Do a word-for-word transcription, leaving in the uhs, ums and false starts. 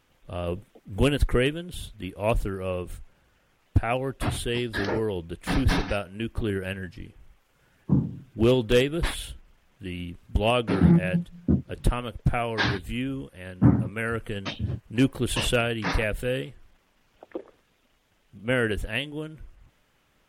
Uh, Gwyneth Cravens, the author of Power to Save the World, The Truth About Nuclear Energy. Will Davis, the blogger at Atomic Power Review and American Nuclear Society Cafe. Meredith Angwin,